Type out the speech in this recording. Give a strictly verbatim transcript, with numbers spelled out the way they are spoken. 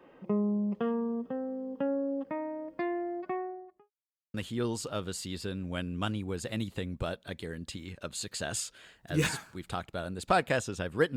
On the heels of a season when money was anything but a guarantee of success, as yeah. we've talked about in this podcast, as I've written